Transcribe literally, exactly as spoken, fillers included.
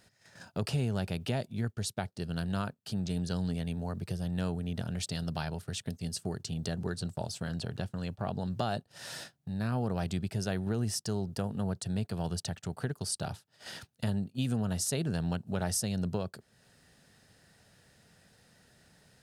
okay, like I get your perspective, and I'm not King James only anymore because I know we need to understand the Bible. First Corinthians fourteen, dead words and false friends are definitely a problem. But now what do I do? Because I really still don't know what to make of all this textual critical stuff. And even when I say to them what, what I say in the book,